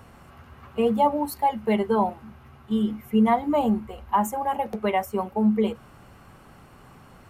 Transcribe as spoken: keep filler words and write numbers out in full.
Ella busca el perdón y, finalmente, hace una recuperación completa.